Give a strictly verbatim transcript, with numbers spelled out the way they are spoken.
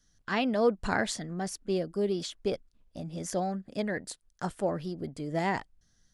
I knowed Parson must be a goodish bit in his own innards afore he would do that.